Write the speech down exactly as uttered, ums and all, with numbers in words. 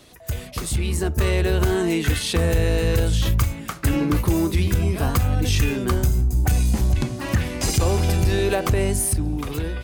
Je suis un pèlerin et je cherche où me conduira le chemin. Les portes de la paix s'ouvrent.